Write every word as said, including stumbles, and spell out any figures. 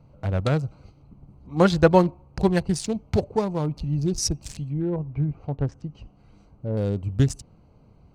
à la base. Moi, j'ai d'abord une première question. Pourquoi avoir utilisé cette figure du fantastique, euh, du bestiaire ?